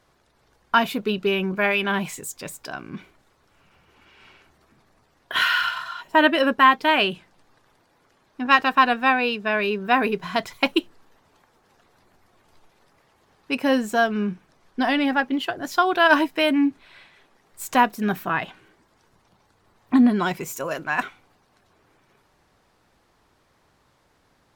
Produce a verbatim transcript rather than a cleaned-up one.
I should be being very nice. It's just, um... I've had a bit of a bad day. In fact, I've had a very, very, very bad day. Because, um, not only have I been shot in the shoulder, I've been stabbed in the thigh. And the knife is still in there.